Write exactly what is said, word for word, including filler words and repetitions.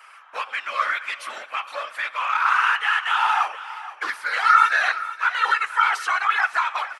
But me know Ricky Chupa come figure harder now. If you are then, I mean with the first one we are talking about.